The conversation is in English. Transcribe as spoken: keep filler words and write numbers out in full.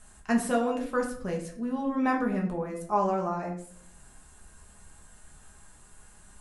And so in the first place, we will remember him, boys, all our lives.